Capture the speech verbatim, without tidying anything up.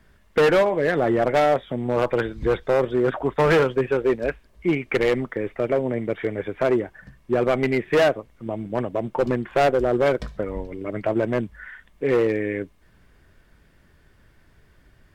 però bé, a la llarga som nosaltres gestors i els custodios d'aquests diners i creiem que aquesta és una inversió necessària. Ja el vam iniciar, vam, bueno, vam començar l'alberg, però lamentablement eh,